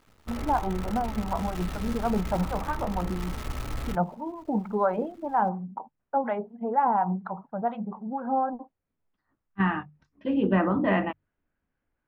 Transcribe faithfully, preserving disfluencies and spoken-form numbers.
Nghĩ là, ừ, nếu mà mọi người sống như thế mà mình sống kiểu khác mọi người thì thì nó cũng buồn cười ấy. Nên là cũng đâu đấy cũng thấy là có có gia đình thì cũng vui hơn. À, thế thì về vấn đề này